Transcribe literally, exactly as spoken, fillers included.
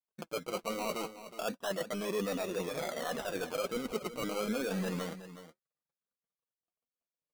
ada penurunan harga, ada harga turun, penurunan dan